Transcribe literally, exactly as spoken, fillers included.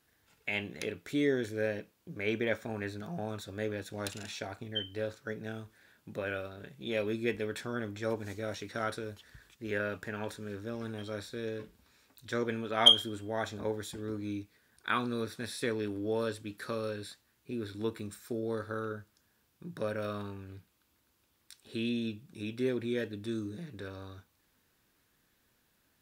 And it appears that maybe that phone isn't on, so maybe that's why it's not shocking their death right now. But, uh, yeah, we get the return of Joben Higashikata, the uh, penultimate villain, as I said. Joben was obviously was watching over Tsurugi. I don't know if necessarily it was because he was looking for her, but um, he he did what he had to do, and uh,